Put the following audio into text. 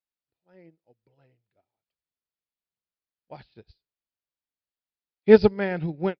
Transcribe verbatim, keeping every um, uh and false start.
plain obeying God. Watch this. Here's a man who went